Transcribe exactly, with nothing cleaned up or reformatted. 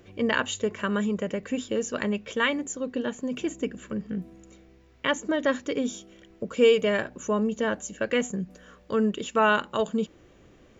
in der Abstellkammer hinter der Küche so eine kleine zurückgelassene Kiste gefunden. Erstmal dachte ich, okay, der Vormieter hat sie vergessen und ich war auch nicht